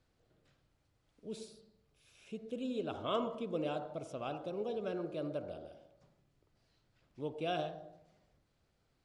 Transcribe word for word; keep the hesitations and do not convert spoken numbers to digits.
उस फितरी इल्हाम की बुनियाद पर सवाल करूंगा जो मैंने उनके अंदर डाला है। वो क्या है?